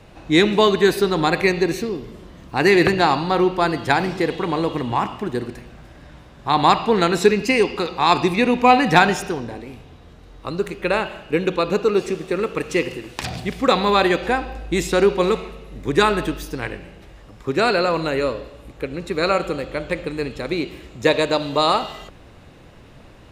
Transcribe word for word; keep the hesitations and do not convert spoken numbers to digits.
ఏం బాగు చేస్తుందో మనకేం తెలుసు. అదేవిధంగా అమ్మ రూపాన్ని ధ్యానించేటప్పుడు మనలో కొన్ని మార్పులు జరుగుతాయి. ఆ మార్పులను అనుసరించి ఒక్క ఆ దివ్య రూపాలని ధ్యానిస్తూ ఉండాలి. అందుకు ఇక్కడ రెండు పద్ధతుల్లో చూపించడంలో ప్రత్యేకత ఇది. ఇప్పుడు అమ్మవారి యొక్క ఈ స్వరూపంలో భుజాలను చూపిస్తున్నాడండి. భుజాలు ఎలా ఉన్నాయో ఇక్కడ నుంచి వేలాడుతున్నాయి కంఠం క్రింద నుంచి. అవి జగదంబ